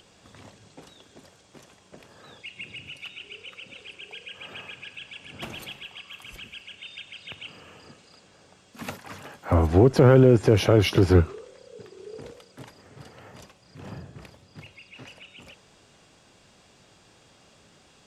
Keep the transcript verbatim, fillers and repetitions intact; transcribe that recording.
Aber wo zur Hölle ist der Scheißschlüssel?